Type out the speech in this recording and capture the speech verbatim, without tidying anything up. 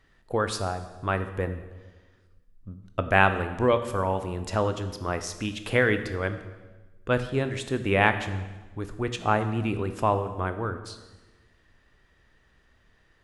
Of course, I might have been a babbling brook for all the intelligence my speech carried to him, but he understood the action with which I immediately followed my words.